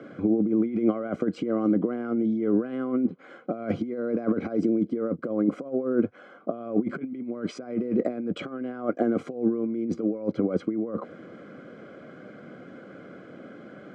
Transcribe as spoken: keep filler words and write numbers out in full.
who will be leading our efforts here on the ground the year round uh, here at Advertising Week Europe going forward. Uh, we couldn't be more excited, and the turnout and a full room means the world to us. We work